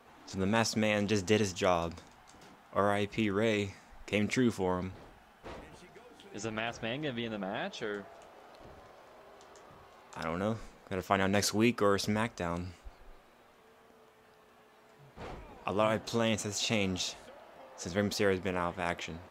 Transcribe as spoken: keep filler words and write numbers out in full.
So the masked man just did his job. R I P Ray came true for him. Is the masked man gonna be in the match, or? I don't know. Gotta find out next week or SmackDown. A lot of plans has changed since Rey Mysterio has been out of action.